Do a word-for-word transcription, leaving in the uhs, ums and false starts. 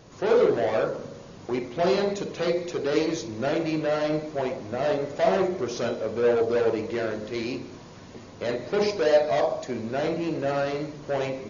Furthermore, we plan to take today's ninety-nine point nine five percent availability guarantee and push that up to ninety-nine point